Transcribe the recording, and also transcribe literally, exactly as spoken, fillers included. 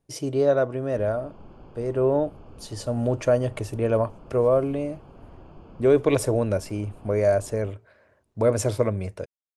Sí iría a la primera, pero si son muchos años, que sería lo más probable, yo voy por la segunda, sí. Voy a hacer, voy a pensar solo en mí esta vez.